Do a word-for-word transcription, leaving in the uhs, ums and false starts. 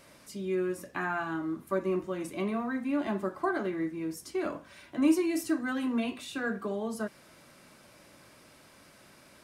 to use um, for the employee's annual review and for quarterly reviews too. And these are used to really make sure goals are